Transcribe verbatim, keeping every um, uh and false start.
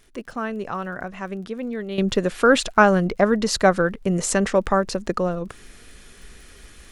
decline the honor of having given your name to the first island ever discovered in the central parts of the globe.